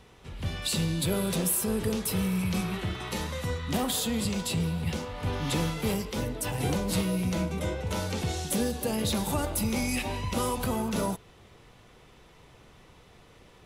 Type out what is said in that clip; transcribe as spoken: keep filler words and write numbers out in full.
寻找这四个题，闹市激情，这边也太拥挤，自带上话题，抛空都。